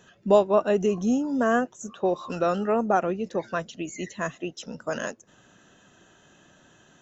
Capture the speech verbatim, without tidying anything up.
با قاعدگی مغز تخمدان را برای تخمک ریزی تحریک می‌کند.